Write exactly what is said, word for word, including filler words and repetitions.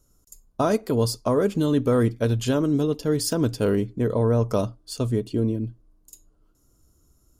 Eicke was originally buried at a German military cemetery near Orelka, Soviet Union.